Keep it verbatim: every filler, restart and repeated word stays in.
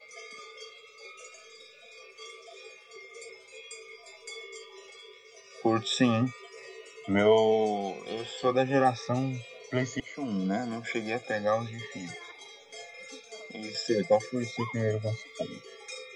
Curto sim. Meu... Eu sou da geração PlayStation um, né? Não cheguei a pegar os de fim. E você, qual foi o seu primeiro console?